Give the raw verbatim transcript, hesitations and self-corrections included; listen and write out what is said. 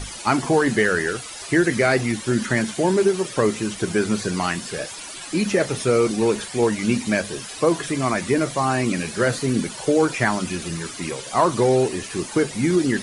I'm Corey Barrier, here to guide you through transformative approaches to business and mindset. Each episode will explore unique methods, focusing on identifying and addressing the core challenges in your field. Our goal is to equip you and your